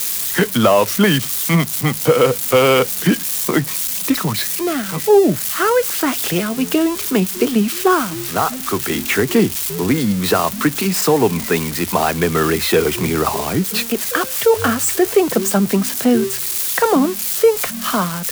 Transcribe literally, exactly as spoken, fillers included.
Lovely. Tickles. Now, oh, how exactly are we going to make the leaf laugh? That could be tricky. Leaves are pretty solemn things if my memory serves me right. It's up to us to think of something, suppose. Come on, think hard.